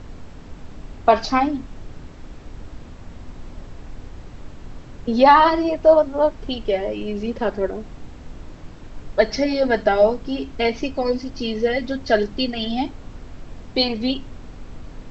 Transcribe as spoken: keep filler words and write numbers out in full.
परछाई। यार ये तो मतलब ठीक है, इजी था थोड़ा। अच्छा ये बताओ कि ऐसी कौन सी चीज है जो चलती नहीं है फिर भी